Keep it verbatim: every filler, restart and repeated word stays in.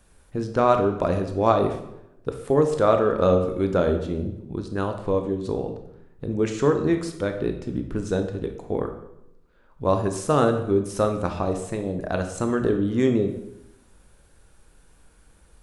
His daughter by his wife, the fourth daughter of Udaijin, was now twelve years old, and was shortly expected to be presented at court, while his son, who had sung the high sand at a summer day reunion,